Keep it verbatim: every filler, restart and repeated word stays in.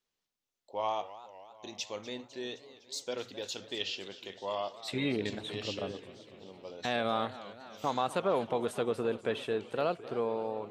Qua principalmente spero ti piaccia il pesce, perché qua se non Sì, ti piace il nessun pesce problema. non vale Eh, ma... No, ma sapevo un po' questa cosa del pesce. Tra l'altro